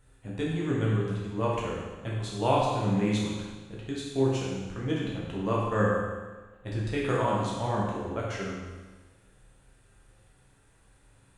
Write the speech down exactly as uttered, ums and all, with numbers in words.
And then he remembered that he loved her, and was lost in amazement that his fortune permitted him to love her, and to take her on his arm to a lecture.